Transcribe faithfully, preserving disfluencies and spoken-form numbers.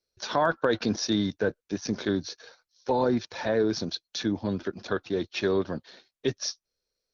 It's heartbreaking to see that this includes five thousand two hundred thirty-eight children. It's